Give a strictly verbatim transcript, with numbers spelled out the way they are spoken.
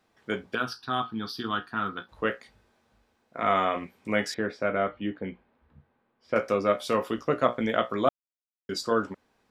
the desktop, and you'll see like kind of the quick um, links here set up. You can set those up. So if we click up in the upper left, the storage,